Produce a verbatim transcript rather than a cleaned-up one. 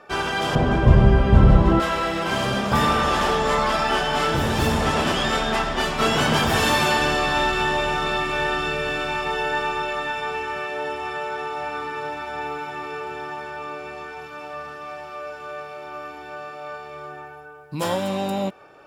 梦